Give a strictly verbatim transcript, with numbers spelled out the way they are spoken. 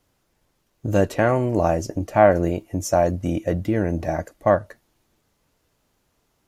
The town lies entirely inside the Adirondack Park.